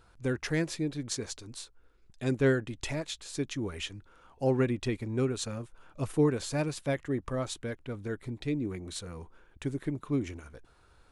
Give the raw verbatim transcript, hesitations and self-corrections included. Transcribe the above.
their transient existence, and their detached situation, already taken notice of, afford a satisfactory prospect of their continuing so to the conclusion of it.